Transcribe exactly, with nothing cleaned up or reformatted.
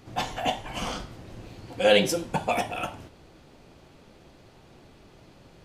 Adding some